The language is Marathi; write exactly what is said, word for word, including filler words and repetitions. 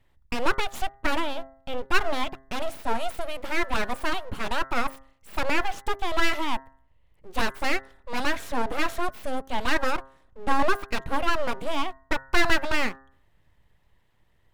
अनपेक्षितपणे इंटरनेट आणि सोयीसुविधा व्यावसायिक भाड्यातच समाविष्ट केल्या आहेत, ज्याचा मला शोधाशोध सुरू केल्यावर दोनच आठवड्यांमध्ये पत्ता लागला.